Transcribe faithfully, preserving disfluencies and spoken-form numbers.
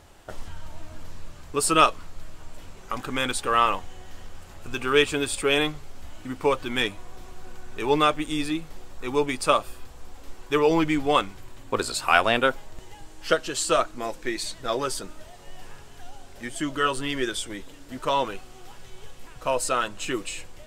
Listen up. I'm Commander Scarano. For the duration of this training, you report to me. It will not be easy. It will be tough. There will only be one. What is this, Highlander? Shut your suck, mouthpiece. Now listen. You two girls need me this week. You call me. Call sign, Chooch.